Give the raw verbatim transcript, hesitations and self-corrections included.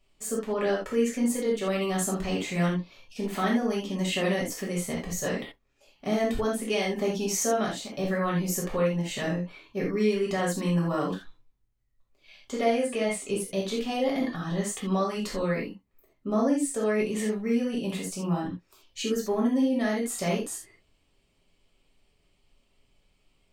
Supporter, please consider joining us on Patreon. You can find the link in the show notes for this episode. And once again, thank you so much to everyone who's supporting the show. It really does mean the world. Today's guest is educator and artist Molly Torrey. Molly's story is a really interesting one. She was born in the United States,